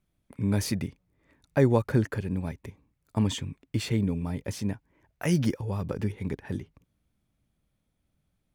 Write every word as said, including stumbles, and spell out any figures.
ꯉꯁꯤꯗꯤ ꯑꯩ ꯋꯥꯈꯜ ꯈꯔ ꯅꯨꯡꯉꯥꯏꯇꯦ ꯑꯃꯁꯨꯡ ꯏꯁꯩ-ꯅꯣꯡꯃꯥꯏ ꯑꯁꯤꯅ ꯑꯩꯒꯤ ꯑꯋꯥꯕ ꯑꯗꯨ ꯍꯦꯟꯒꯠꯍꯜꯂꯤ꯫